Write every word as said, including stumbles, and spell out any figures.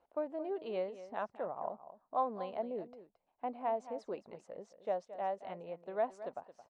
For the newt is, after all, only a newt, and has his weaknesses just as any of the rest of us.